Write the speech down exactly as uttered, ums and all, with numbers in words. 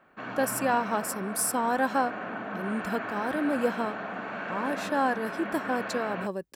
तस्याः संसारः अन्धकारमयः, आशारहितः च अभवत्।